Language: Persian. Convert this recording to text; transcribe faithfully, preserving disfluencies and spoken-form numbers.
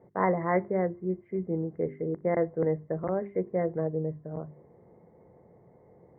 بله، هر کی از یه چیزی میکشه، یکی از دونسته هاش، یکی از ندونسته هاش.